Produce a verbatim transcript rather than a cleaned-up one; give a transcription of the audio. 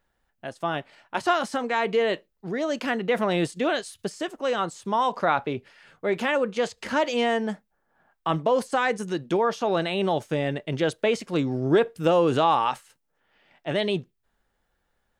That's fine. I saw some guy did it really kind of differently. He was doing it specifically on small crappie, where he kind of would just cut in on both sides of the dorsal and anal fin and just basically rip those off. And then he'd